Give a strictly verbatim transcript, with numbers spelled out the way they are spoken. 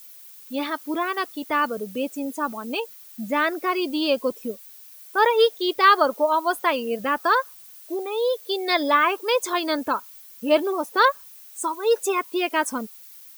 यहाँ पुराना किताबहरू बेचिन्छ भन्ने जानकारी दिएको थियो, तर यी किताबहरूको अवस्था हेर्दा त कुनै किन्न लायक नै छैनन् त। हेर्नुहोस् त, सबै च्यातिएका छन्।